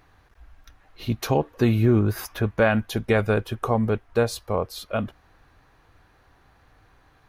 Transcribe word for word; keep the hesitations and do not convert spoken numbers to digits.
He taught the youth to band together to combat despots and